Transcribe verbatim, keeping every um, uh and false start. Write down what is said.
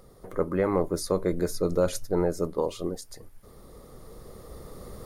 Проблема высокой государственной задолженности.